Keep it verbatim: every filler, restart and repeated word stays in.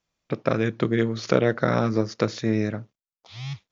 T'ha detto che devo stare a casa stasera.